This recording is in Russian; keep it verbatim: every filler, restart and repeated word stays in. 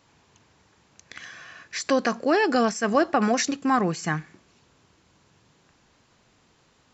что такое голосовой помощник маруся